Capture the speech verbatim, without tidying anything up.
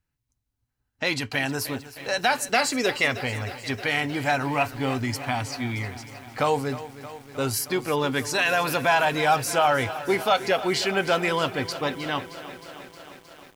Hey, Japan, this would, that's, that should be their campaign. Like, Japan, you've had a rough go these past few years. COVID, those stupid Olympics, that was a bad idea, I'm sorry. We fucked up, we shouldn't have done the Olympics, but, you know,